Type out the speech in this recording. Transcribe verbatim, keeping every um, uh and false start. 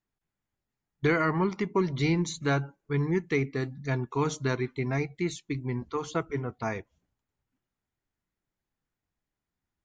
There are multiple genes that, when mutated, can cause the retinitis pigmentosa phenotype.